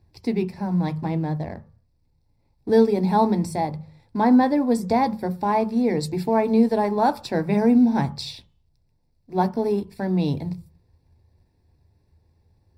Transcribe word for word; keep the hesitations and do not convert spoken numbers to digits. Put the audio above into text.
to become like my mother. Lillian Hellman said, "My mother was dead for five years before I knew that I loved her very much." Luckily for me, and